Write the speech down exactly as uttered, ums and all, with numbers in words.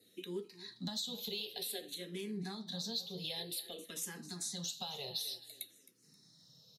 va sofrir assetjament d'altres estudiants pel passat dels seus pares.